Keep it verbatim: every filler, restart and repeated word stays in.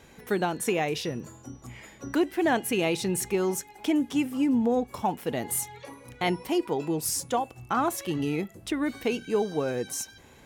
pronunciation. Good pronunciation skills can give you more confidence, and people will stop asking you to repeat your words.